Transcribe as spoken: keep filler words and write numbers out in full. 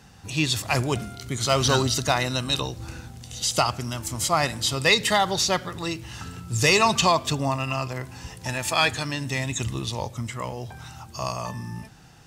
He's, I wouldn't, because I was always the guy in the middle stopping them from fighting. So they travel separately, they don't talk to one another, and if I come in, Danny could lose all control. Um,